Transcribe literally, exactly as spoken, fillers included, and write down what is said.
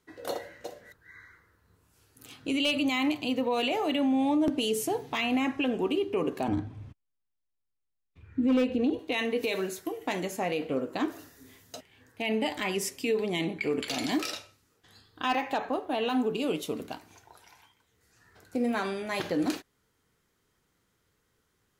ഇതിലേക്ക് ഞാൻ ഇതുപോലെ ഒരു മൂന്ന് പീസ് പൈനാപ്പിളും കൂടി ഇട്ട് കൊടുക്കാണ്. ഇതിലേക്ക് ഇനി രണ്ട് ടേബിൾ സ്പൂൺ പഞ്ചസാര ഇട്ട് കൊടുക്കാം. രണ്ട് ഐസ് ക്യൂബ് ഞാൻ ഇട്ട് കൊടുക്കാണ്. അര കപ്പ് വെള്ളം കൂടി ഒഴിച്ചു കൊടുക്കാം. പിന്നെ നന്നായിട്ടൊന്ന്